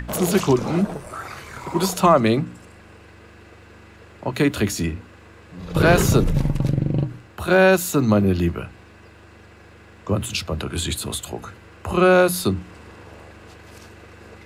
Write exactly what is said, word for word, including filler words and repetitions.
Sekunden. Gutes Timing. Okay, Trixie. Pressen. Pressen, meine Liebe. Ganz entspannter Gesichtsausdruck. Pressen.